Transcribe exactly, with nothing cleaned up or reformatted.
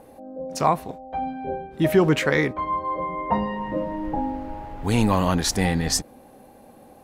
It's awful. You feel betrayed. We ain't gonna understand this.